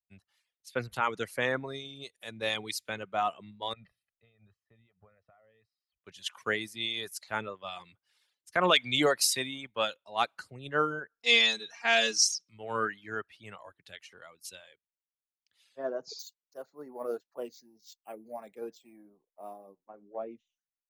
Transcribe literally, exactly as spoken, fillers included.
spend some time with their family, and then we spent about a month in the city of Buenos Aires, which is crazy. It's kind of um, it's kind of like New York City, but a lot cleaner, and it has more European architecture, I would say. Yeah, that's definitely one of those places I want to go to. Uh, my wife